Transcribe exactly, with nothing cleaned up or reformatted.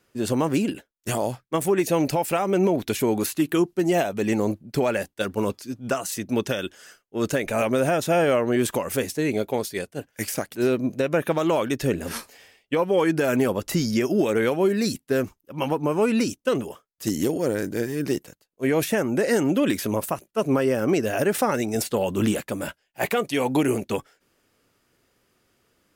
som man vill. Ja. Man får liksom ta fram en motorsåg och sticka upp en jävel i någon toalett där på något dassigt motell och tänka, ja men det här, så här gör de ju Scarface, det är inga konstigheter. Exakt. Det, det verkar vara lagligt tydligen. Jag var ju där när jag var tio år och jag var ju lite, man var, man var ju liten då. Tio år, det är ju litet. Och jag kände ändå liksom, man fattat Miami, det här är fan ingen stad att leka med. Här kan inte jag gå runt och